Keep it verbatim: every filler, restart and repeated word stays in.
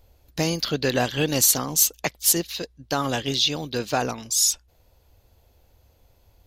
Peintre de la Renaissance actif dans la région de Valence.